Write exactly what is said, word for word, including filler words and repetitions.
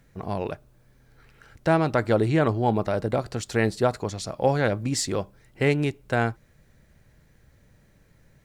alle. Tämän takia oli hieno huomata, että Doctor Strange jatko-osassa ohjaajan visio hengittää